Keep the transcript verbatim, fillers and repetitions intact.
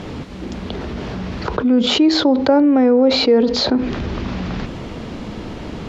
включи султан моего сердца